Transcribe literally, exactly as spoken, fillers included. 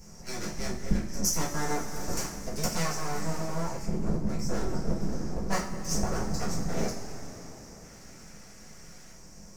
and step on it, the details are a little more if you don't mix them, but just want to touch base.